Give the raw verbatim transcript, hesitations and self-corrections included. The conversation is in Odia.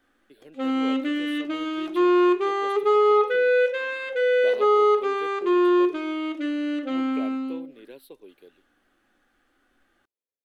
ନିରାଶ ହୋଇଗଲି।